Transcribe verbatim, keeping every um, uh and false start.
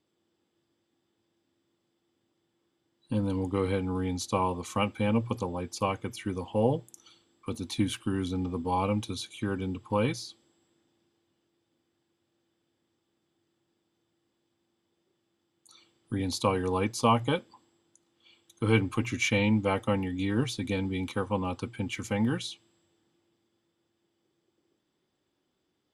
And then we'll go ahead and reinstall the front panel, put the light socket through the hole, put the two screws into the bottom to secure it into place. Reinstall your light socket. Go ahead and put your chain back on your gears, again being careful not to pinch your fingers.